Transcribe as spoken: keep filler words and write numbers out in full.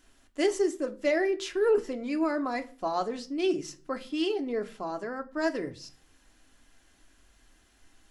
This is the very truth, and you are my father's niece, for he and your father are brothers.